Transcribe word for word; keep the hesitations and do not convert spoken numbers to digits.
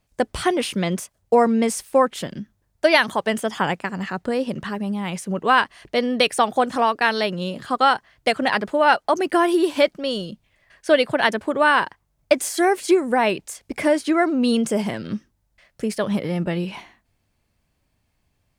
the punishment or misfortune ตัวอย่างขอเป็นสถานการณ์นะคะเพื่อให้เห็นภาพง่ายๆสมมุติว่าเป็นเด็กสองคนทะเลาะกันอะไรอย่างงี้เขาก็เด็กคนนึงอาจจะพูดว่า oh my god he hit me ส่วนอีกคนอาจจะพูดว่า it serves you right because you were mean to him please don't hit anybody